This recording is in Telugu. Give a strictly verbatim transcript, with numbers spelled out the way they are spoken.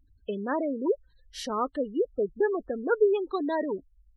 ఎన్ఆర్ఐలు షాక్ అయ్యి పెద్ద మొత్తంలో బియ్యం కొన్నారు.